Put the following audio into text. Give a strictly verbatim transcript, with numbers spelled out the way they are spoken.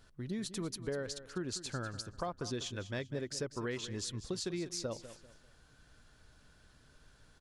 Reduced to its barest, crudest terms, the proposition of magnetic separation is simplicity itself.